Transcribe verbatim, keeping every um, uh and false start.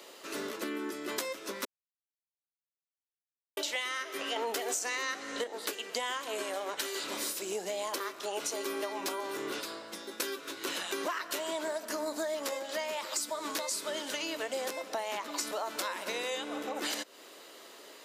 Trying to silently die. I feel that I can't take no more. Why can't a good thing last? Why must we leave it in the past? What the hell?